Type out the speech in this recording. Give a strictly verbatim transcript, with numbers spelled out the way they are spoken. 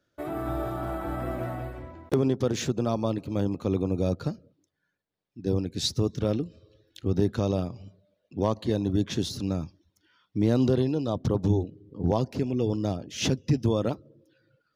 దేవుని పరిశుద్ధ నామానికి మహిమ కలుగును గాక. దేవునికి స్తోత్రాలు. ఉదయకాల వాక్యాన్ని వీక్షిస్తున్న మీ అందరిని నా ప్రభు వాక్యములో ఉన్న శక్తి ద్వారా